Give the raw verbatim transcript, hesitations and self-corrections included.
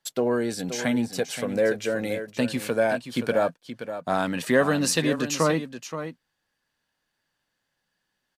stories and stories training and tips training from their tips journey. From their Thank journey. you for that. Thank you Keep, for it that. Keep it up. Keep it up. Um, and if you're ever um, in the city of Detroit,